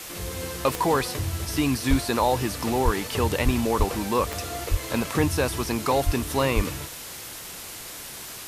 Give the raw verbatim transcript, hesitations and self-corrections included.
Of course, seeing Zeus in all his glory killed any mortal who looked, and the princess was engulfed in flame.